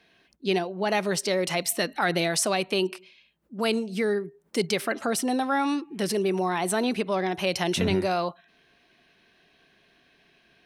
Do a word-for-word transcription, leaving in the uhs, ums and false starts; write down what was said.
you know, whatever stereotypes that are there. So I think when you're the different person in the room, there's going to be more eyes on you. People are going to pay attention mm-hmm. and go,